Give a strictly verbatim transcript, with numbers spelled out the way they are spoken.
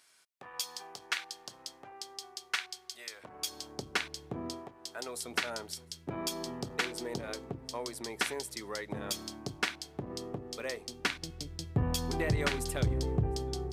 I know sometimes things may not always make sense to you right now, but hey, what Daddy always tell you,